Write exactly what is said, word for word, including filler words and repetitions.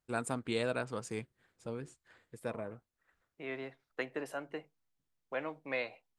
lanzan piedras o así, ¿sabes? Está raro. Y oye, está interesante. Bueno, me,